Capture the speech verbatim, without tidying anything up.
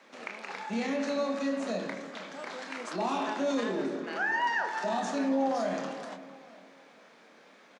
D'Angelo Vincent. Lot two. Dawson Warren.